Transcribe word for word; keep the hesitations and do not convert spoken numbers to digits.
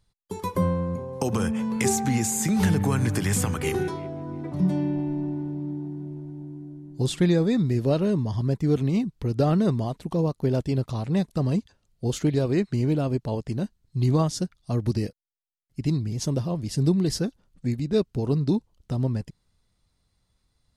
ඔබ S B S Sinhala ගුවන්විදුලිය සමගින් ඕස්ට්‍රේලියාවේ මෙවර මහමැතිවරණයේ ප්‍රධාන මාතෘකාවක් වෙලා තියෙන කාරණයක් තමයි ඕස්ට්‍රේලියාවේ මේ වෙලාවේ පවතින නිවාස අර්බුදය. ඉතින් මේ සඳහා විසඳුම් ලෙස විවිධ පොරොන්දු තම මැති